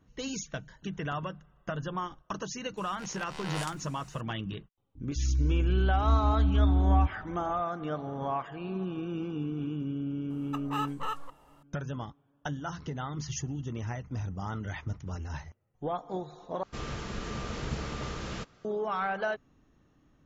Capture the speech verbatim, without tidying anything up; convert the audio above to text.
तेईस तक की तिलावत, तर्जमा और तफसीर कुरान सिरातुल जिनान समात फरमाएंगे। बिस्मिल्लाहिर्रहमानिर्रहीम। तर्जमा, अल्लाह के नाम से शुरू जो निहायत मेहरबान रहमत वाला है।